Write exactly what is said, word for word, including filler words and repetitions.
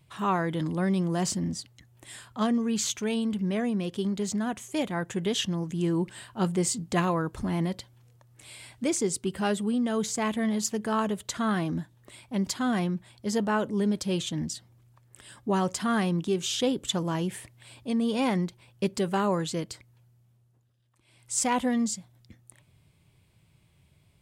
hard and learning lessons. Unrestrained merrymaking does not fit our traditional view of this dour planet. This is because we know Saturn is the god of time, and time is about limitations. While time gives shape to life, in the end it devours it. Saturn's